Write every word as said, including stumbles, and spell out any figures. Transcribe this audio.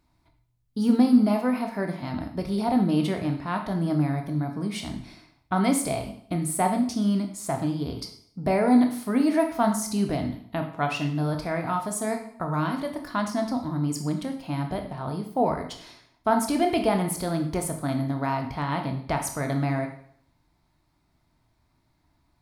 You may never have heard of him, but he had a major impact on the American Revolution. On this day, in seventeen seventy-eight, Baron Friedrich von Steuben, a Prussian military officer, arrived at the Continental Army's winter camp at Valley Forge. Von Steuben began instilling discipline in the ragtag and desperate American